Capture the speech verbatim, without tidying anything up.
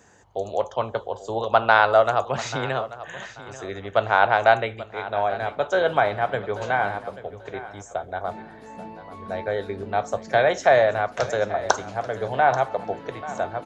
ผมอดทนกับอดสู้กับมันนานแล้วนะครับวันนี้นะครับสื่อจะมีปัญหาทางด้านเทคนิคเล็กน้อยนะครับก็เจอกันใหม่นะครับในวิดีโอข้างหน้านะครับกับผมกฤษ อีสันนะครับอะไรก็อย่าลืมนะครับ ซับสไครบ์ ไลค์ แชร์นะครับก็เจอกันใหม่จริงๆครับในวิดีโอข้างหน้าครับกับผมกฤษ อีสันครับ